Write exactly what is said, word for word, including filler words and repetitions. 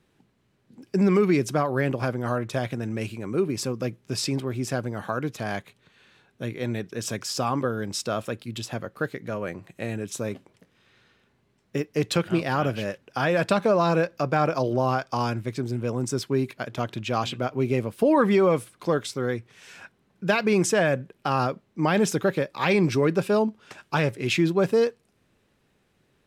in the movie, it's about Randall having a heart attack and then making a movie. So like the scenes where he's having a heart attack, like, and it, it's like somber and stuff, like you just have a cricket going, and it's like, it, it took oh, me out gosh. of it. I, I talk a lot of, about it a lot on Victims and Villains this week. I talked to Josh about, we gave a full review of Clerks three. That being said, uh, minus the cricket, I enjoyed the film. I have issues with it.